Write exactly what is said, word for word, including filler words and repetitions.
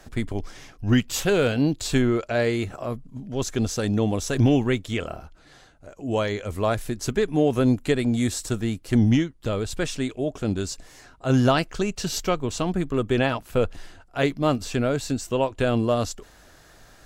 People return to a, I was going to say normal, I say more regular way of life. It's a bit more than getting used to the commute, though, especially Aucklanders are likely to struggle. Some people have been out for eight months, you know, since the lockdown last